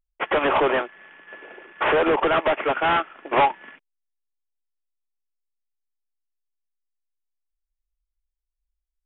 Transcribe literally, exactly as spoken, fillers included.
שאתם יכולים. שיהיה לכולם בהצלחה, בוא.